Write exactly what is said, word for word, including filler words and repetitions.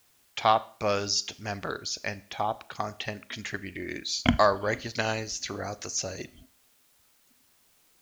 Top buzzed members and top content contributors are recognized throughout the site.